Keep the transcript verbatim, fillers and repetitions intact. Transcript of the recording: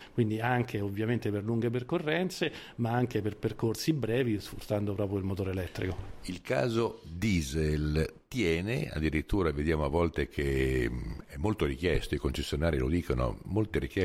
quindi anche ovviamente per lunghe percorrenze, ma anche per percorsi brevi, sfruttando proprio il motore elettrico. Il caso diesel tiene, addirittura vediamo a volte che è molto richiesto, i concessionari lo dicono, molte richieste